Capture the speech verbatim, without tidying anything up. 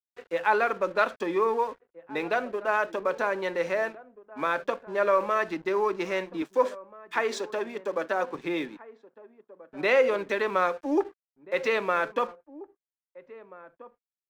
e alarba gartoyowo nde ganduɗa toɓata ñande hen ma top ñalawmaji dewoji hen ɗi fof hayso tawi toɓata ko heewi nde yontere ma ɓuuɓ ete ma top